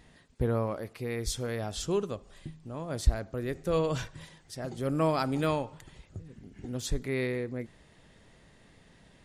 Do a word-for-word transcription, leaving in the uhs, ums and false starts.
Pero es que eso es absurdo, ¿no? O sea, el proyecto... O sea, yo no... A mí no... No sé qué... Me...